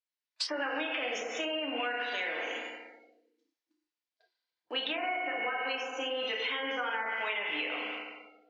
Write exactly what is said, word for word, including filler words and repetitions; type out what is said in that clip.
so that we can see more clearly. We get it that what we see depends on our point of view.